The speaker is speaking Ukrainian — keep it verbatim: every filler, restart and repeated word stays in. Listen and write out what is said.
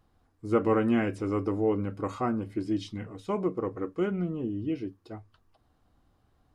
Забороняється задоволення прохання фізичної особи про припинення її життя.